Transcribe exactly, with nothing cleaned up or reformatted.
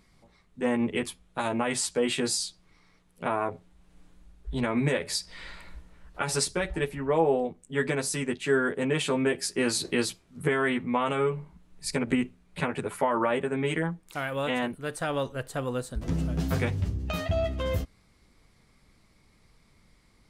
then it's a nice, spacious, uh, you know, mix. I suspect that if you roll, you're going to see that your initial mix is is very mono. It's going to be kind of to the far right of the meter. All right. Well, let's, and, let's have a let's have a listen. Okay.